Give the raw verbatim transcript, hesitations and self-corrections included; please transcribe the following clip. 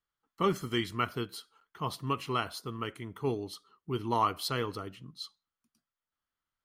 Both of these methods cost much less than making calls with live sales agents.